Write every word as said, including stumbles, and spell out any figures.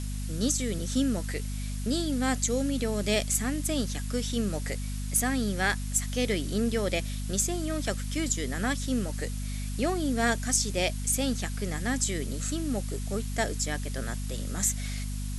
にじゅうにひんもく、にいは調味料でさんぜんひゃくひんもく、さんいは酒類飲料でにせんよんひゃくきゅうじゅうななひんもく、よんいは菓子でせんひゃくななじゅうにひんもく、こういった内訳となっています。